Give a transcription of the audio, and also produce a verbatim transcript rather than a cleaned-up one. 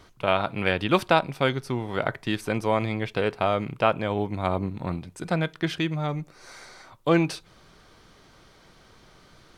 Da hatten wir ja die Luftdatenfolge zu, wo wir aktiv Sensoren hingestellt haben, Daten erhoben haben und ins Internet geschrieben haben. Und